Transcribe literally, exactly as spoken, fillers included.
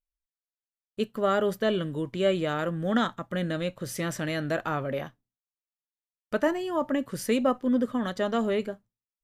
एक वार उसका लंगोटिया यार मोहना अपने नवे खुस्सियां सने अंदर आ वड़िया। पता नहीं वो अपने खुस्से ही बापू नूं दिखाउणा चाहुंदा होएगा।